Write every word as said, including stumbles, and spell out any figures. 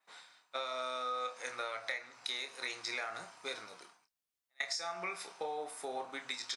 എന്താ ten K റേഞ്ചിലാണ് വരുന്നത്. Example of four bit digital